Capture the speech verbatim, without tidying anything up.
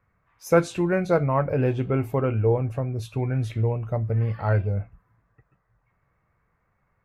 Such students are not eligible for a loan from the student's loan company either.